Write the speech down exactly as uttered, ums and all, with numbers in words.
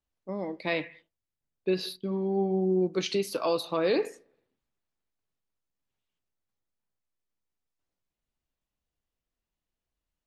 Oh, okay. Bist du, bestehst du aus Holz?